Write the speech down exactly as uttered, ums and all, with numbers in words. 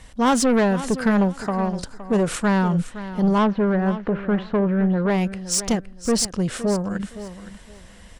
Lazarev, the colonel called with a frown, and Lazarev, the first soldier in the rank, stepped briskly forward.